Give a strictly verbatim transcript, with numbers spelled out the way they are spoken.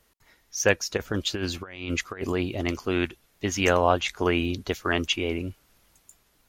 Sex differences range greatly and include physiologically differentiating.